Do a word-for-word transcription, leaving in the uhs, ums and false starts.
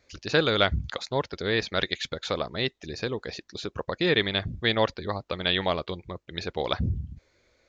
Arutati selle üle, kas noortetöö eesmärgiks peaks olema eetilise elukäsitluse propageerimine või noorte juhatamine Jumala tundma õppimise poole.